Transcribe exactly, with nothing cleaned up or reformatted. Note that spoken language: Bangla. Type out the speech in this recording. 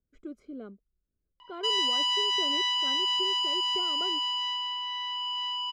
কষ্ট ছিলাম কারণ ওয়াশিংটনের কানেক্টিং ফ্লাইটটা আমার